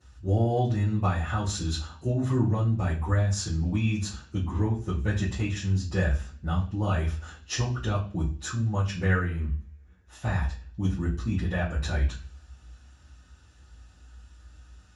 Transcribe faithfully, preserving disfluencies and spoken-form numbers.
Walled in by houses, overrun by grass and weeds, the growth of vegetation's death, not life, choked up with too much burying, fat with repleted appetite.